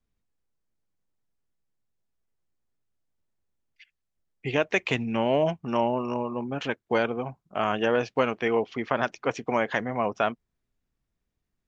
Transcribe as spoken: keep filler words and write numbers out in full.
Fíjate que no, no, no, no me recuerdo. Ah, ya ves, bueno, te digo, fui fanático así como de Jaime Maussan.